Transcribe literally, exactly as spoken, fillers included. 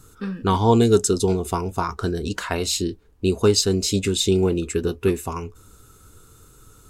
嗯，然后那个折中的方法可能一开始你会生气，就是因为你觉得对方